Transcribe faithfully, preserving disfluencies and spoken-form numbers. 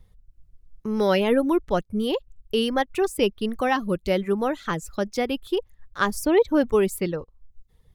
মই আৰু মোৰ পত্নীয়ে এইমাত্ৰ চেক ইন কৰা হোটেল ৰুমৰ সাজসজ্জা দেখি আচৰিত হৈ পৰিছিলোঁ।